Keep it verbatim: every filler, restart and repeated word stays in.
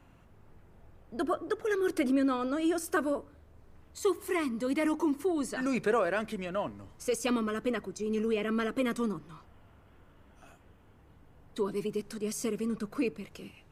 Dopo, dopo la morte di mio nonno, io stavo soffrendo ed ero confusa. Lui però era anche mio nonno. Se siamo a malapena cugini, lui era a malapena tuo nonno. Tu avevi detto di essere venuto qui perché